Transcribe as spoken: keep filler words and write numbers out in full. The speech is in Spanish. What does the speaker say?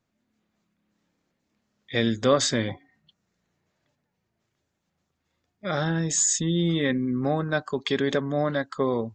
El doce. Ay, sí, en Mónaco, quiero ir a Mónaco.